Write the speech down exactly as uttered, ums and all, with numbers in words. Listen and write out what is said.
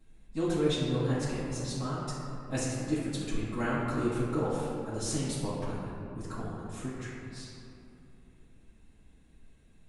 The alteration in your landscape is as marked as is the difference between ground cleared for golf and the same spot planted with corn and fruit trees.